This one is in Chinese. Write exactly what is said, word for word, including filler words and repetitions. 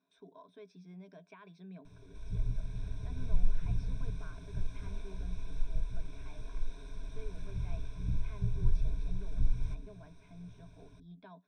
处哦，所以其实那个家里是没有隔间的。但是呢，我们还是会把这个餐桌跟厨桌分开来，所以我会在餐桌前先用完餐，用完餐之后移到